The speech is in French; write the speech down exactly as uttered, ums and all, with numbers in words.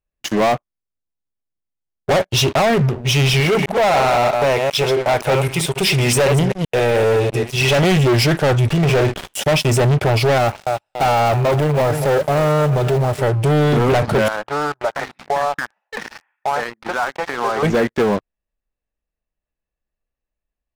Tu vois? Ouais, j'ai ah ouais, j'ai j'ai joué beaucoup à, à, à Call of Duty, surtout chez des amis. Euh, j'ai jamais eu de jeu Call of Duty, mais j'avais souvent chez des amis qui ont joué à, à Modern Warfare un, Modern Warfare deux, Black Ops deux, Black Ops trois. Ouais, exactement. exactement.